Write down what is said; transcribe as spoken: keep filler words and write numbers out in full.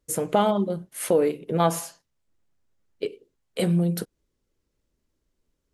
São Paulo? Foi. Nossa, é é muito